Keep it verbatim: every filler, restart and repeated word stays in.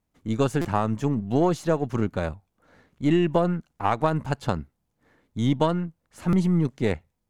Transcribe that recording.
이것을 다음 중 무엇이라고 부를까요? 일 번 아관파천, 이 번 삼십육 개,